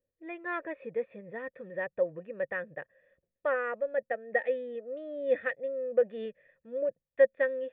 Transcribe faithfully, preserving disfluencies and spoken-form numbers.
ꯂꯩꯉꯥꯛ ꯑꯁꯤꯗ ꯁꯦꯟꯖꯥ ꯊꯨꯝꯖꯥ ꯇꯧꯕꯒꯤ ꯃꯇꯥꯡꯗ ꯄꯥꯕ ꯃꯇꯝꯗ ꯑꯩ ꯃꯤ ꯍꯥꯠꯅꯤꯡꯕꯒꯤ ꯃꯨꯗꯇ ꯆꯪꯏ꯫